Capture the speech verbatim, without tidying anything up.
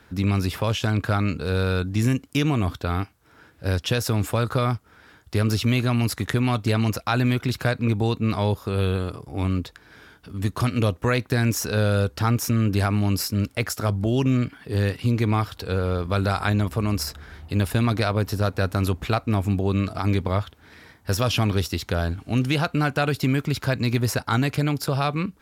die man sich vorstellen kann, äh, die sind immer noch da. Äh, Jesse und Volker, die haben sich mega um uns gekümmert, die haben uns alle Möglichkeiten geboten auch äh, und wir konnten dort Breakdance äh, tanzen, die haben uns einen extra Boden äh, hingemacht, äh, weil da einer von uns in der Firma gearbeitet hat, der hat dann so Platten auf dem Boden angebracht. Das war schon richtig geil. Und wir hatten halt dadurch die Möglichkeit, eine gewisse Anerkennung zu haben.